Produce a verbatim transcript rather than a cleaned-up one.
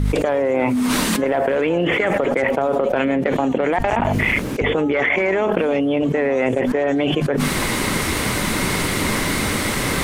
de, de la provincia porque ha estado totalmente controlada. Es un viajero proveniente de la Ciudad de México.